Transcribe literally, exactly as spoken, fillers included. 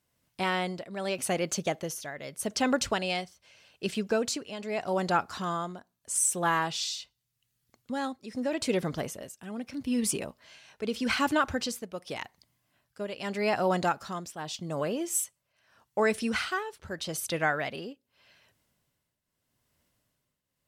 And I'm really excited to get this started. September twentieth, if you go to andreaowen.com slash, well, you can go to two different places. I don't want to confuse you. But if you have not purchased the book yet, go to andreaowen.com slash noise. Or if you have purchased it already,